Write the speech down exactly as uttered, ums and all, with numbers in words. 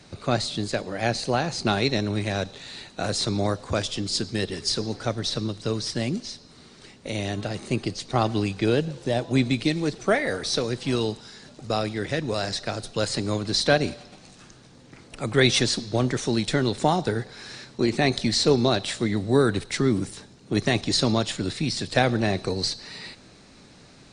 questions that were asked last night, and we had uh, some more questions submitted. So we'll cover some of those things. And I think it's probably good that we begin with prayer. So if you'll bow your head, we'll ask God's blessing over the study. Our gracious, wonderful, eternal Father, we thank you so much for your word of truth. We thank you so much for the Feast of Tabernacles